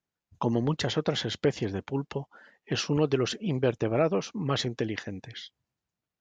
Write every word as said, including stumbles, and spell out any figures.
Como muchas otras especies de pulpo, es uno de los invertebrados más inteligentes.